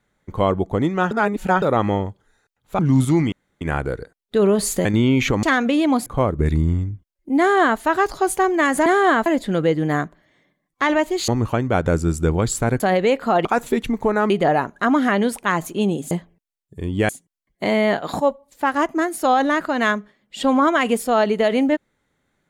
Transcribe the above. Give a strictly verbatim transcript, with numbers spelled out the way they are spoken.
کار بکنین من معنی فرق دارم و فقط لزومی نداره. درسته. یعنی شما شنبه مس... کار برین؟ نه فقط خواستم نظر نظرتون رو بدونم. البته شما میخواین بعد از ازدواج سر صاحبه کاری فقط فکر میکنم دارم اما هنوز قطعی نیست. ی... خب فقط من سوال نکنم، شما هم اگه سوالی دارین ب...